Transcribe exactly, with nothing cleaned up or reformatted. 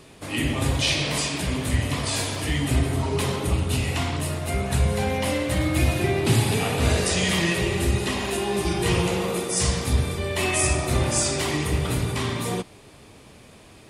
И молчать, и любить треугольники. Она тебе улыбается, сама себе.